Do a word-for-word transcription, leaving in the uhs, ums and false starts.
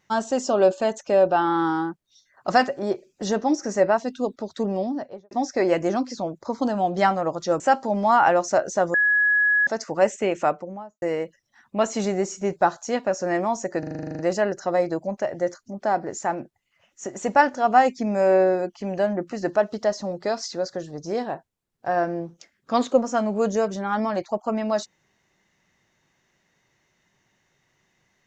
assez sur le fait que, ben, en fait, il- je pense que c'est pas fait tout, pour tout le monde et je pense qu'il y a des gens qui sont profondément bien dans leur job. Ça, pour moi, alors ça, ça vaut, en fait, faut rester. Enfin, pour moi, c'est, moi, si j'ai décidé de partir, personnellement, c'est que déjà le travail de compta- d'être comptable, ça, me- c'est c'est pas le travail qui me, qui me donne le plus de palpitations au cœur, si tu vois ce que je veux dire. Euh, Quand je commence un nouveau job, généralement, les trois premiers mois,